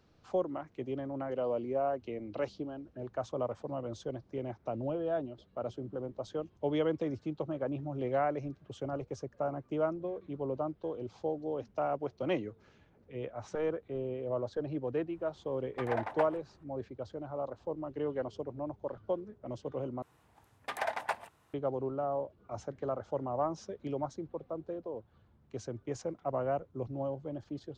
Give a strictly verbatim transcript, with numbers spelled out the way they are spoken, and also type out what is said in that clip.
reformas que tienen una gradualidad que en régimen, en el caso de la reforma de pensiones, tiene hasta nueve años para su implementación. Obviamente hay distintos mecanismos legales e institucionales que se están activando y por lo tanto el foco está puesto en ello. Eh, hacer eh, evaluaciones hipotéticas sobre eventuales modificaciones a la reforma creo que a nosotros no nos corresponde, a nosotros el mandato por un lado hacer que la reforma avance y lo más importante de todo, que se empiecen a pagar los nuevos beneficios